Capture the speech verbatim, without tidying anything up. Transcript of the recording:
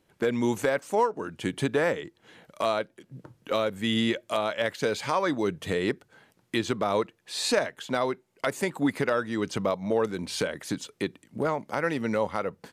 Then move that forward to today. Uh, uh, the uh, Access Hollywood tape is about sex. Now, it, I think we could argue it's about more than sex. It's it. Well, I don't even know how to